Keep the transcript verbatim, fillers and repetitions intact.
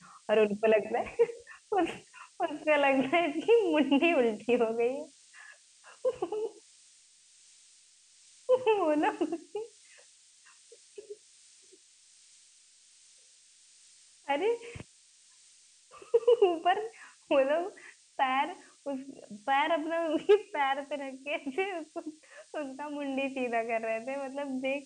और उनको लगता है उस, उसको लगता है कि मुंडी उल्टी हो गई है। वो ना अरे ऊपर वो लोग पैर उस पैर अपना उसके पैर पे रख के ऐसे उसको उसका मुंडी सीधा कर रहे थे, मतलब देख